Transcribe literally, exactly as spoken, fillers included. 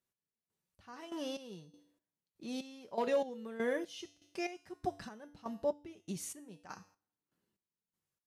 다행히 이 어려움을 쉽게 극복하는 방법이 있습니다.